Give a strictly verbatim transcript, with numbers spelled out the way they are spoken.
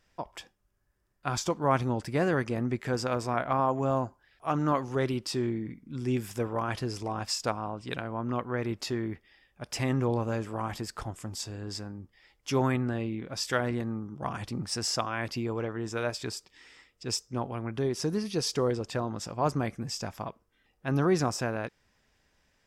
stopped. I stopped writing altogether again because I was like, oh, well, I'm not ready to live the writer's lifestyle. You know, I'm not ready to attend all of those writers' conferences and join the Australian Writing Society or whatever it is. That's just, just not what I'm going to do. So this is just stories I tell myself. I was making this stuff up. And the reason I say that,